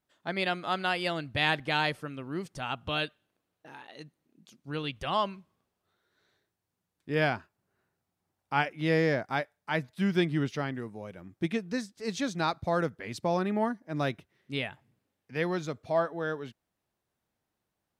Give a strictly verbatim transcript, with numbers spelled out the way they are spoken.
I mean, I'm I'm not yelling bad guy from the rooftop, but uh, it's really dumb. Yeah. I yeah, yeah. I, I do think he was trying to avoid him because this it's just not part of baseball anymore. And like, yeah, there was a part where it was